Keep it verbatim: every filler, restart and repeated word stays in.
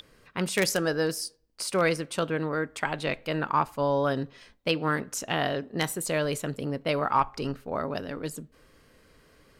I'm sure some of those stories of children were tragic and awful, and they weren't uh, necessarily something that they were opting for, whether it was